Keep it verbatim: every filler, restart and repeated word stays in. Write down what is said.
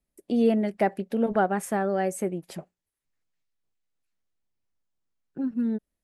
y en el capítulo va basado a ese dicho. Ujú.